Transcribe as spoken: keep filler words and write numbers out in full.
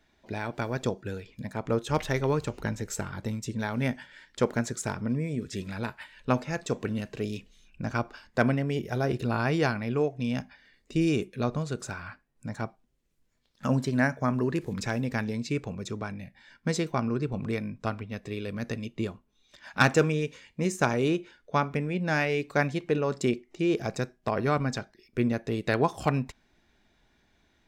แล้วแปลว่าจบเลยนะครับเราชอบใช้คำว่าจบการศึกษาแต่จริงๆแล้วเนี่ยจบการศึกษามันไม่มีอยู่จริงแล้วล่ะเราแค่จบปริญญาตรีนะครับแต่มันยังมีอะไรอีกหลายอย่างในโลกนี้ที่เราต้องศึกษานะครับเอาจริงนะความรู้ที่ผมใช้ในการเลี้ยงชีพผมปัจจุบันเนี่ยไม่ใช่ความรู้ที่ผมเรียนตอนปริญญาตรีเลยแม้แต่นิดเดียวอาจจะมีนิสัยความเป็นวินัยการคิดเป็นโลจิกที่อาจจะต่อยอดมาจากปริญญาตรีแต่ว่าคอน